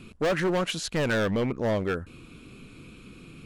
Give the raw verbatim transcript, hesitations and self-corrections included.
Roger watched the scanner a moment longer.